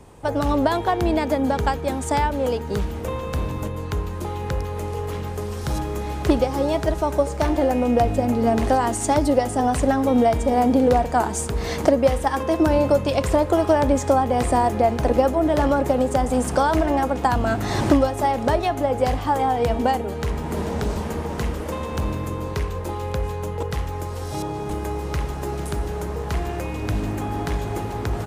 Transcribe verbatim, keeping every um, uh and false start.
dapat mengembangkan minat dan bakat yang saya miliki. Tidak hanya terfokuskan dalam pembelajaran di dalam kelas, saya juga sangat senang pembelajaran di luar kelas. Terbiasa aktif mengikuti ekstrakurikuler di sekolah dasar dan tergabung dalam organisasi sekolah menengah pertama, membuat saya banyak belajar hal-hal yang baru.